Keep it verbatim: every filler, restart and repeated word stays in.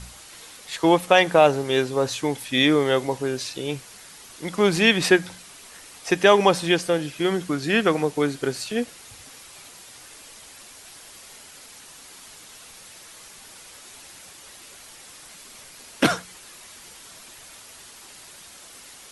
Acho que eu vou ficar em casa mesmo, vou assistir um filme, alguma coisa assim. Inclusive, você você tem alguma sugestão de filme, inclusive, alguma coisa pra assistir?